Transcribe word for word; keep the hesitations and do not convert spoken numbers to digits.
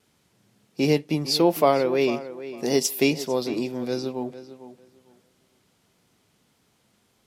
He had been so far away that his face wasn't even visible.